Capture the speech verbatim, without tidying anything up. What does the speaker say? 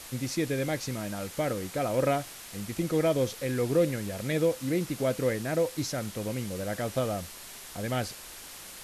veintisiete de máxima en Alfaro y Calahorra, veinticinco grados en Logroño y Arnedo y veinticuatro en Haro y Santo Domingo de la Calzada. Además,